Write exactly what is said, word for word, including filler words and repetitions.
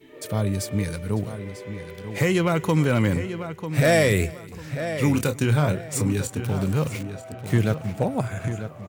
Sveriges medieberoende. Hej och välkommen Benjamin. Hej och välkommen. Hej. Hej. Roligt att du är här som gäst i podden Hörs. Kul att vara här.